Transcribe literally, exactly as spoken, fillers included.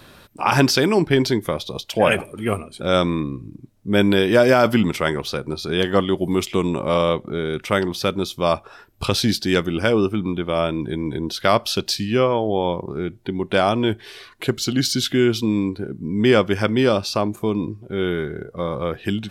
Nej, han sagde nogle pæne ting først også, tror ja, jeg. Ja, det gjorde han også. Ja. Um, men øh, jeg, jeg er vild med Triangle of Sadness. Jeg kan godt lide Ruben Østlund, og øh, Triangle of Sadness var præcis det, jeg ville have ud af filmen. Det var en, en, en skarp satire over øh, det moderne, kapitalistiske, sådan, mere vil have mere samfund, øh, og, og heldigt